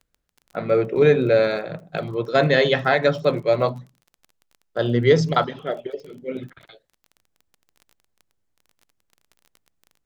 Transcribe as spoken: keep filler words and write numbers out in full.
أما بتقول ال... أما بتغني أي حاجة صوتها بيبقى نقي، فاللي بيسمع بيفهم، بيفهم كل حاجة.